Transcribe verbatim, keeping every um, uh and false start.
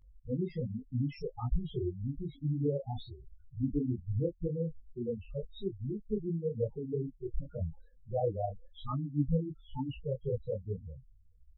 Commission উনিশশো আঠাশে British ইন্ডিয়ায় আসে ব্রিটেনের বৃহত্তম এবং সবচেয়ে গুরুত্বপূর্ণ দখলদারিত্বে থাকা জায়গার সাংবিধানিক সংস্কার চর্চার জন্য।